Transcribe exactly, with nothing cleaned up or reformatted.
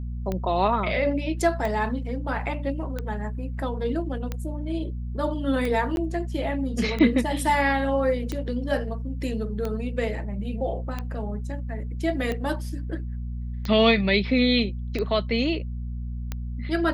Không có. Em nghĩ chắc phải làm như thế, mà em thấy mọi người bảo là cái cầu đấy lúc mà nó phun ý đông người lắm, chắc chị em mình chỉ có đứng xa xa thôi, chứ đứng gần mà không tìm được đường đi về lại phải đi bộ qua cầu chắc phải chết mệt mất. Thôi mấy khi chịu khó tí. Nhưng mà